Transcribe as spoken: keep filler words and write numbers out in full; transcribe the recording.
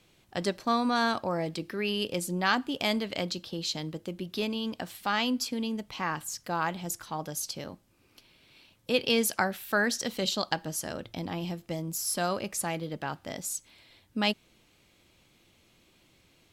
A diploma or a degree is not the end of education, but the beginning of fine-tuning the paths God has called us to. It is our first official episode, and I have been so excited about this. My